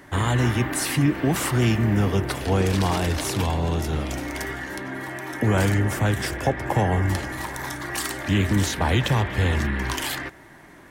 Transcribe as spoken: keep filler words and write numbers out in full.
Alle gibt's viel aufregendere Träume als zu Hause. Oder jedenfalls Popcorn. Gegen's Weiterpennen.